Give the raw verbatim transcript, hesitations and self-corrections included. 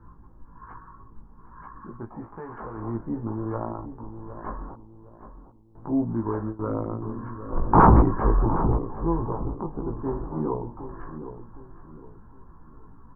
Il persistente nei film nella pubblico e nella chiesa, non lo so, forse perché io